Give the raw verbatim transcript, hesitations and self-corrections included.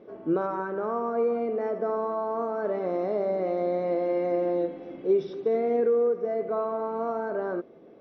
معنای نداره عشق روزگارم